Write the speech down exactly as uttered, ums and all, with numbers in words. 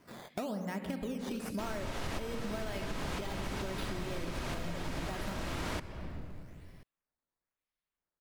Oh, and I can't believe she's smart. It is more like, yeah, this is where she is.